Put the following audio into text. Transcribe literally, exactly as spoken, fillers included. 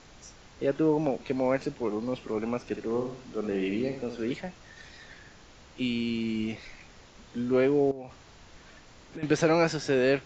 Ella tuvo como que moverse por unos problemas que tuvo donde vivía con su hija. Y luego empezaron a suceder